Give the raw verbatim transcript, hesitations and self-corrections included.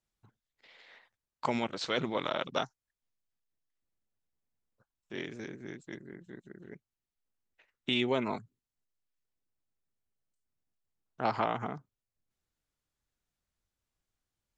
¿Cómo resuelvo, la verdad? Sí, sí, sí, sí, sí, sí, sí, sí. Y bueno, ajá, ajá.